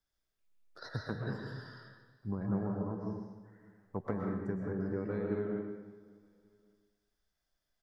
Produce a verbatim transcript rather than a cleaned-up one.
Bueno, bueno, lo pendiente, pues yo le,